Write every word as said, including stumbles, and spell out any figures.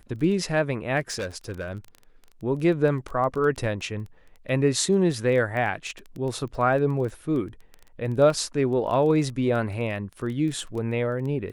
The bees having access to them will give them proper attention, and as soon as they are hatched, will supply them with food, and thus they will always be on hand for use when they are needed.